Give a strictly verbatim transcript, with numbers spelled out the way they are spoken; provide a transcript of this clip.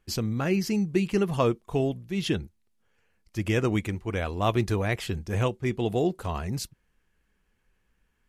this amazing beacon of hope called Vision. Together we can put our love into action to help people of all kinds